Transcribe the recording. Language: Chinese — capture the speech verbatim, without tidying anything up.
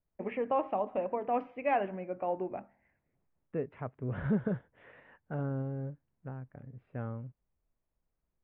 也不是到小腿或者到膝盖的这么一个高度吧？对，差不多。嗯，拉杆箱。